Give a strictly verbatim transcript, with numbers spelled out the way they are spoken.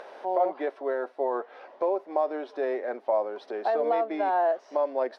fun giftware for both Mother's Day and Father's Day. So I love maybe that. Mom likes